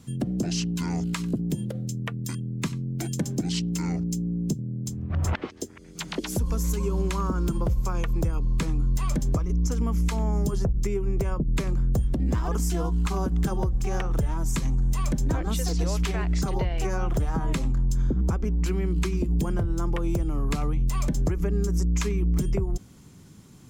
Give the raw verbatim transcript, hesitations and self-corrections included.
Bust it down. Bust it down. Super say one, number five, and they're banger. While you touch my phone, was it deep and they're banger. Now this your code, cabo girl, real sing. Purchase your tracks today. I be dreaming big when a Lambo in a Rari. Riven as a tree, breathe you.